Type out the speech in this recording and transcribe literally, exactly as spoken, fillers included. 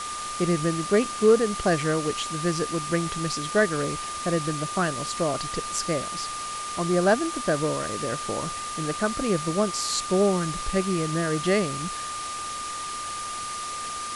It had been the great good and pleasure which the visit would bring to Missus Greggory that had been the final straw to tip the scales. On the eleventh of February, therefore, in the company of the once scorned Peggy and Mary Jane,